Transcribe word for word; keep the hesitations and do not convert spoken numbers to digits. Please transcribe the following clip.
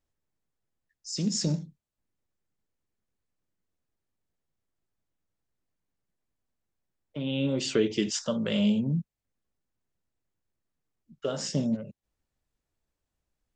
Sim, sim. Tem o Stray Kids também. Então, assim,